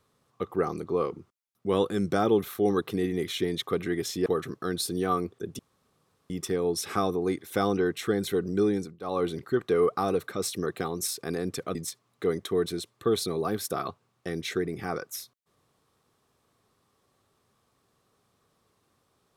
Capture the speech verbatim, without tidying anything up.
around the globe. Well, embattled former Canadian exchange Quadriga C report from Ernst and Young that details how the late founder transferred millions of dollars in crypto out of customer accounts and into others going towards his personal lifestyle and trading habits.